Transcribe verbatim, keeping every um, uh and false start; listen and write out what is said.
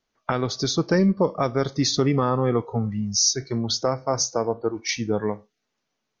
Allo stesso tempo avvertì Solimano e lo convinse che Mustafa stava per ucciderlo.